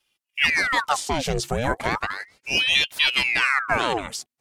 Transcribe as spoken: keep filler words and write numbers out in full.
Decisions for your company. Miners.